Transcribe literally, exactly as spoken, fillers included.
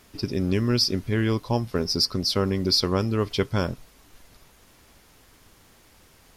He participated in numerous imperial conferences concerning the surrender of Japan.